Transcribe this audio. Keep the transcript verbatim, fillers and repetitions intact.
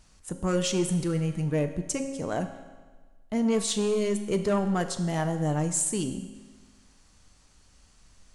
Suppose she isn't doing anything very particular, and if she is, it don't much matter that I see.